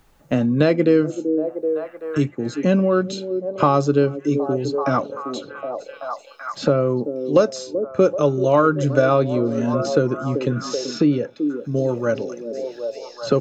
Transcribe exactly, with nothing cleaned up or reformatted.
And negative equals inwards, positive equals outwards. So let's put a large value in so that you can see it more readily. So